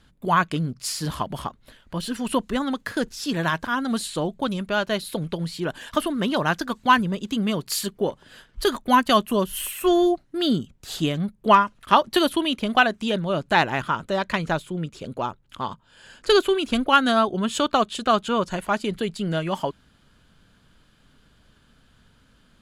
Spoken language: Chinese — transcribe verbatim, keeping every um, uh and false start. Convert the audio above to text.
瓜给你吃好不好？宝师傅说不要那么客气了啦，大家那么熟，过年不要再送东西了。他说没有啦，这个瓜你们一定没有吃过，这个瓜叫做酥蜜甜瓜。好，这个酥蜜甜瓜的 D M 我有带来哈，大家看一下酥蜜甜瓜啊。这个酥蜜甜瓜呢，我们收到吃到之后才发现最近呢有好